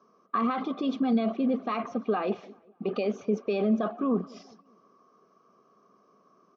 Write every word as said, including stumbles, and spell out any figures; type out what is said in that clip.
I had to teach my nephew the facts of life because his parents are prudes.